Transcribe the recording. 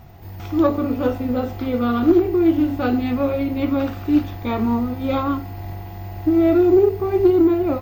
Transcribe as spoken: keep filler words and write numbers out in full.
Svokruža si zaspievala, neboj, že sa neboj, neboj, stička moja, vieru my pôjdeme.